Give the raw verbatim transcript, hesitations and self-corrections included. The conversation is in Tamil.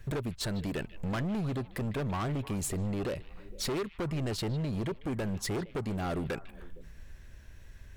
ரவிச்சந்திரன் மண்ணி இருக்கின்ற மாளிகை செந்நிற சேர்ப்பதின சென்னி இருப்பிடன் சேர்ப்பதினாருடன்